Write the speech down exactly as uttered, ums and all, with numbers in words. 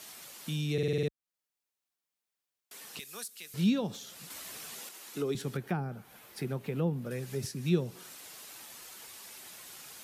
Y eh, que no es que Dios lo hizo pecar, sino que el hombre decidió